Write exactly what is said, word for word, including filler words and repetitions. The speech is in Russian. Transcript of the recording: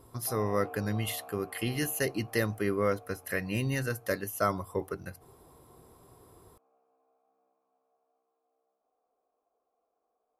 финансового экономического кризиса и темпы его распространения застали самых опытных